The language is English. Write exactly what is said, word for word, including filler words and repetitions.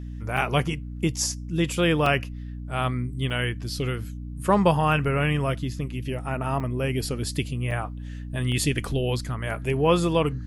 that. Like, it, it's literally like, um, you know, the sort of from behind, but only like you think if you're an arm and leg are sort of sticking out and you see the claws come out. There was a lot of